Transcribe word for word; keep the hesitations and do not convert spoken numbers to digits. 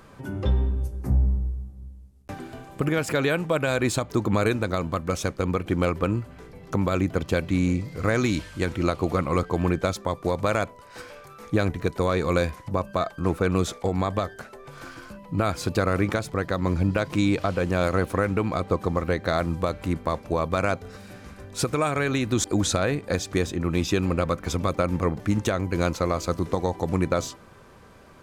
Pendengar sekalian, pada hari Sabtu kemarin tanggal empat belas September di Melbourne kembali terjadi rally yang dilakukan oleh komunitas Papua Barat yang diketuai oleh Bapak Novenus Omabak. Nah, secara ringkas mereka menghendaki adanya referendum atau kemerdekaan bagi Papua Barat. Setelah rally itu usai, S B S Indonesia mendapat kesempatan berbincang dengan salah satu tokoh komunitas